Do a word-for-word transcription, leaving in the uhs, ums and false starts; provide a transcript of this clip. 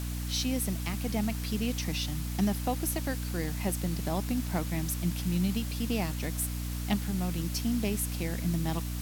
She is an academic pediatrician, and the focus of her career has been developing programs in community pediatrics and promoting team-based care in the medical